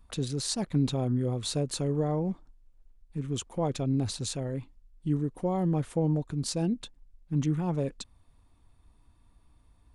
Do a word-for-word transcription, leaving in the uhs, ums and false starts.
'Tis the second time you have said so, Raoul. It was quite unnecessary. You require my formal consent, and you have it.